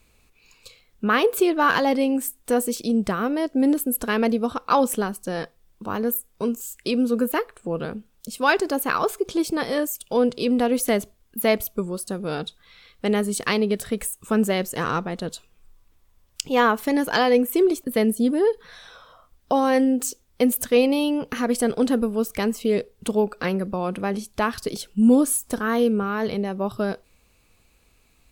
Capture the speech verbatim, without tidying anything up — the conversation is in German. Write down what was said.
Mein Ziel war allerdings, dass ich ihn damit mindestens dreimal die Woche auslaste, weil es uns eben so gesagt wurde. Ich wollte, dass er ausgeglichener ist und eben dadurch selbst, selbstbewusster wird, wenn er sich einige Tricks von selbst erarbeitet. Ja, Finn ist allerdings ziemlich sensibel und ins Training habe ich dann unterbewusst ganz viel Druck eingebaut, weil ich dachte, ich muss dreimal in der Woche